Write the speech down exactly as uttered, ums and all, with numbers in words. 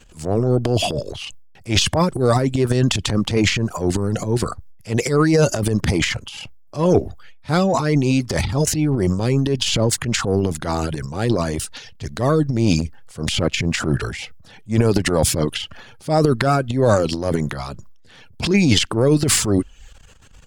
vulnerable holes, a spot where I give in to temptation over and over, an area of impatience. Oh, how I need the healthy, reminded self-control of God in my life to guard me from such intruders. You know the drill, folks. Father God, you are a loving God. Please grow the fruit